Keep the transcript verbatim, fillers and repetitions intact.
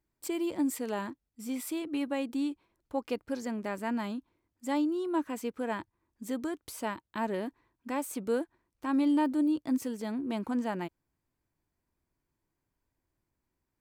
Cherry ओनसोला जिसे बेबायदि पकेटफोरजों दाजानाय, जायनि माखासेफोरा जोबोद फिसा आरो गासिबो तामिलनाडुनि ओनसोलजों बेंखनजानाय।